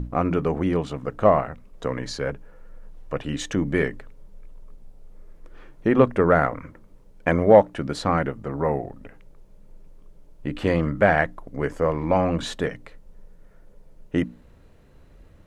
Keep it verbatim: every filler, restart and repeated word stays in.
"Under the wheels of the car," Tony said, "but he's too big." He looked around and walked to the side of the road. He came back with a long stick. He